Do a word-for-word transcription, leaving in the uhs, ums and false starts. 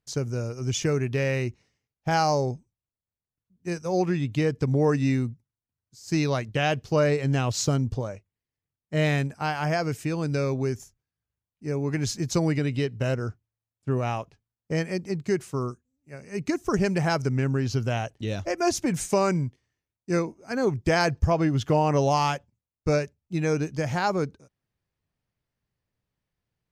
of the of the show today, how the older you get, the more you see like dad play and now son play. And I, I have a feeling though with, you know, we're going to, it's only going to get better throughout, and, and, and good for, you know, good for him to have the memories of that. Yeah. It must've been fun. You know, I know dad probably was gone a lot, but you know, to, to have a,